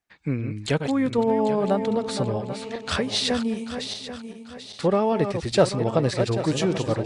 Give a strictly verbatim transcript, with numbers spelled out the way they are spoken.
うん、逆を言うと、なんとなくその、会社に囚われてて、じゃあそのわかんないですけど、ろくじゅうとかろ